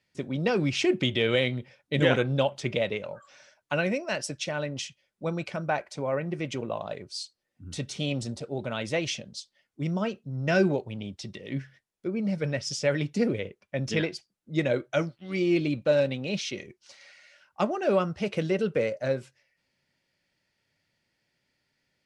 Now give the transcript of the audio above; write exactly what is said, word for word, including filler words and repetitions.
that we know we should be doing in yeah. order not to get ill. And I think that's a challenge when we come back to our individual lives, mm. to teams and to organizations. We might know what we need to do, but we never necessarily do it until yeah. it's, you know, a really burning issue. I want to unpick a little bit of